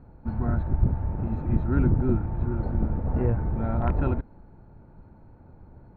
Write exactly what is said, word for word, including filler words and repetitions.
Nebraska. He's he's really good. He's really good. Yeah. Now I tell a